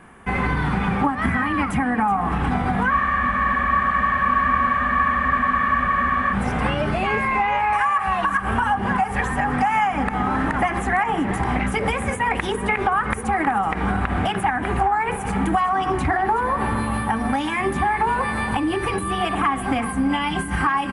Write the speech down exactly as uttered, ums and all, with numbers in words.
What kind of turtle? So this is our eastern box turtle. It's our forest-dwelling turtle, a land turtle, and you can see it has this nice high